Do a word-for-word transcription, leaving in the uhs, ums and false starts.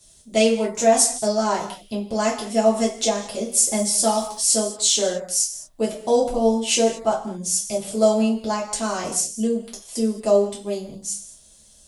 They were dressed alike in black velvet jackets and soft silk shirts, with opal shirt buttons and flowing black ties looped through gold rings.